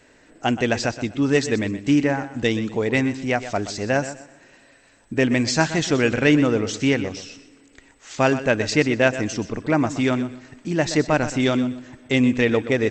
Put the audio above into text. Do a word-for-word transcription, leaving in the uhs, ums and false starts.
ante las actitudes de mentira, de incoherencia, falsedad, del mensaje sobre el reino de los cielos, falta de seriedad en su proclamación y la separación entre lo que